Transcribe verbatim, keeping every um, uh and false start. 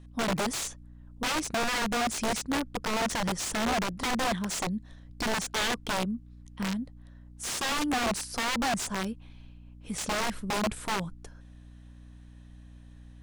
On this, wise Nuruddin ceased not to counsel his son Badruddin Hasan till his hour came, and, sighing one sob and sigh, his life went forth.